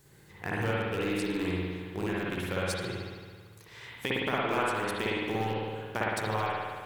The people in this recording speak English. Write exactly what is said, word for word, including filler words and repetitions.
And whoever believes in me will never be thirsty. Think about Lazarus being brought back to life.